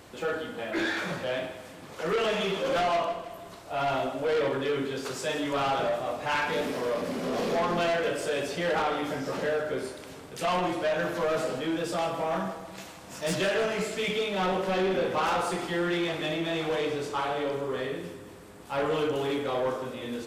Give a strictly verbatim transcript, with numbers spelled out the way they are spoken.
the turkey pen, okay? I really need to develop, uh, way overdue, just to send you out a, a packet or a, a form letter that says here how you can prepare, because it's always better for us to do this on farm. And generally speaking, I will tell you that biosecurity in many, many ways is highly overrated. I really believed I worked in the industry.